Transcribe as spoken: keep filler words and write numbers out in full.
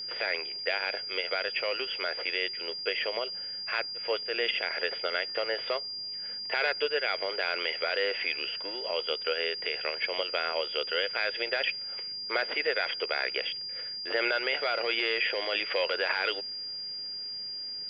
سنگین در محور چالوس مسیر جنوب به شمال حد فاصله شهرستانک تا نسا، تردد روان در محور فیروزکوه، آزادراه تهران شمال و آزادراه قزوین دشت، مسیر رفت و برگشت. ضمناً محورهای شمالی فاقد هر